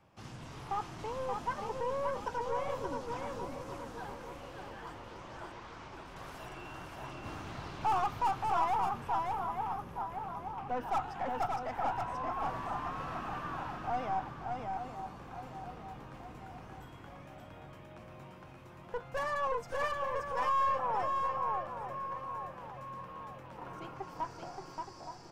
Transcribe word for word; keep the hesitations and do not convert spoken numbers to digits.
Go fucked, go fucked, go fucked. Oh yeah, oh yeah, oh yeah, oh yeah, oh yeah. The bells, bells, bells! Secret, secret, secret.